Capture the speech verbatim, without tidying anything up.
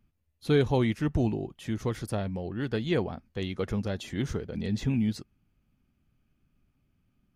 最后一只布鲁据说是在某日的夜晚被一个正在取水的年轻女子